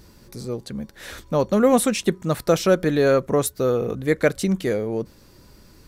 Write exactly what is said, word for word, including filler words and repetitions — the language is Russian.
из Ultimate. Ну, вот. Но в любом случае, типа, на фотошопили просто две картинки, вот.